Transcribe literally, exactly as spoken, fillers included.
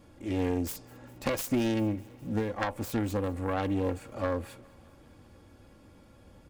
is testing the officers on a variety of, of